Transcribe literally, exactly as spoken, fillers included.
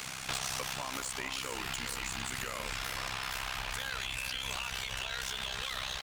The promise they showed two seasons ago. Very few hockey players in the world